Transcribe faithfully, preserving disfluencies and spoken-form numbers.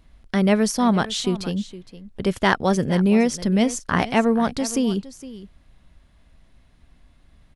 I never saw I never much saw shooting, shooting, but if that wasn't if that the nearest wasn't the to miss I ever want to see.